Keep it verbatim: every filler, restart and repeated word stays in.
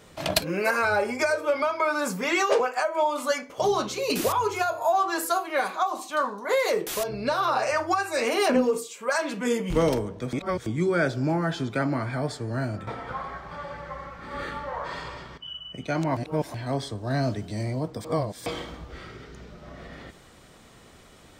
Nah, you guys remember this video when everyone was like, Polo G, why would you have all this stuff in your house? You're rich. But nah, it wasn't him. It was Trench Baby. Bro, the U S Marshals got my house surrounded. They got my house surrounded, gang. What the fuck?